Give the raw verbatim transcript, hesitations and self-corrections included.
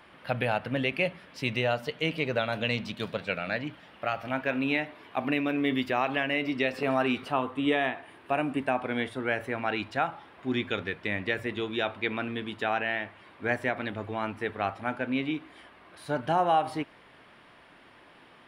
खब्बे हाथ में लेके सीधे हाथ से एक एक दाना गणेश जी के ऊपर चढ़ाना है जी। प्रार्थना करनी है, अपने मन में विचार लाने हैं जी। जैसे हमारी इच्छा होती है परम पिता परमेश्वर वैसे हमारी इच्छा पूरी कर देते हैं। जैसे जो भी आपके मन में विचार हैं वैसे अपने भगवान से प्रार्थना करनी है जी। श्रद्धा भाव से